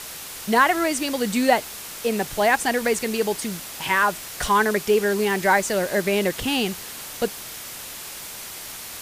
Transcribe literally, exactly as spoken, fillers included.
Not everybody's going to be able to do that in the playoffs. Not everybody's going to be able to have Connor McDavid or Leon Draisaitl or Evander Kane. But